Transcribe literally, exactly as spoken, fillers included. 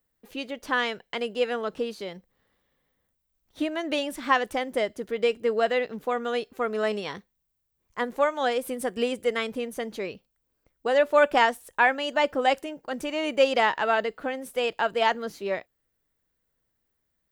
future time, and a given location. Human beings have attempted to predict the weather informally for millennia, and formally since at least the nineteenth century. Weather forecasts are made by collecting quantitative data about the current state of the atmosphere